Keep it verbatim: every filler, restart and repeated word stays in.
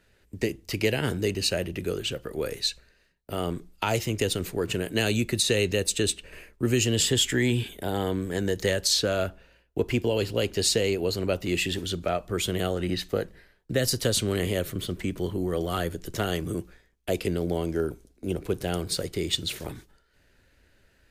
they, to get on, they decided to go their separate ways. Um, I think that's unfortunate. Now, you could say that's just revisionist history, um, and that that's uh, what people always like to say. It wasn't about the issues, it was about personalities. But that's a testimony I have from some people who were alive at the time who I can no longer, you know, put down citations from.